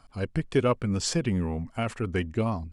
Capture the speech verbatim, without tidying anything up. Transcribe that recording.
I picked it up in the sitting room after they'd gone.